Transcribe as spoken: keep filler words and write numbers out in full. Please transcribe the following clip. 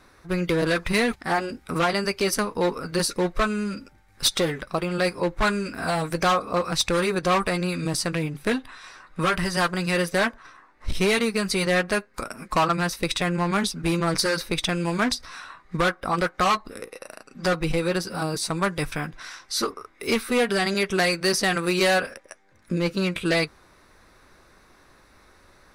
being developed here. And while in the case of this open stilled, or in like open uh, without uh, a story without any masonry infill, what is happening here is that here you can see that the column has fixed end moments, beam also has fixed end moments, but on the top the behavior is uh, somewhat different. So if we are designing it like this and we are making it like